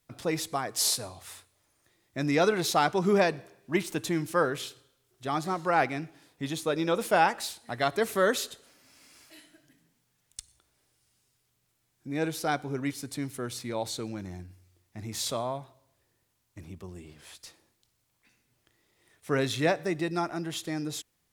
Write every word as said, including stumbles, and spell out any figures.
a place by itself. And the other disciple who had reached the tomb first, John's not bragging, he's just letting you know the facts. I got there first. And the other disciple who had reached the tomb first, he also went in, and he saw and he believed. For as yet they did not understand the